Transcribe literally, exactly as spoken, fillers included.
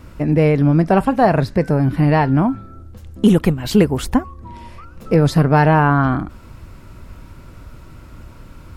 Del momento, la falta de respeto en general, ¿no? ¿Y lo que más le gusta? Observar a...